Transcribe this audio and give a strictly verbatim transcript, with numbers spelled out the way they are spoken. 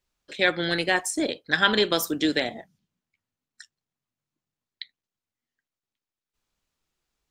care of him when he got sick. Now, how many of us would do that?